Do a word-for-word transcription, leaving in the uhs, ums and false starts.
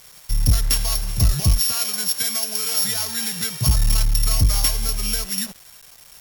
Stand on with us. See, I really been popping my on the whole nother level. You